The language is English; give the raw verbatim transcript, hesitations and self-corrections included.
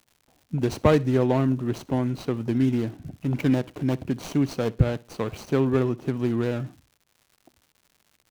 Despite the alarmed response of the media, internet-connected suicide pacts are still relatively rare.